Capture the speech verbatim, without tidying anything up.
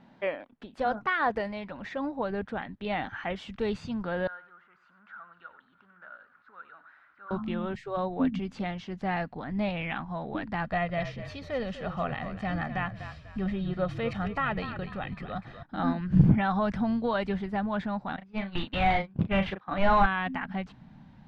比较大的那种生活的转变，还是对性格的就是形成有一定的作用。就比如说我之前是在国内，然后我大概在十七岁的时候来了加拿大，就是一个非常大的一个转折。嗯，然后通过就是在陌生环境里面认识朋友啊，打开